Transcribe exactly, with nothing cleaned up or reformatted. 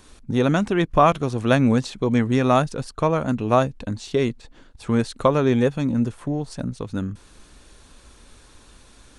The elementary particles of language will be realized as color and light and shade through his scholarly living in the full sense of them.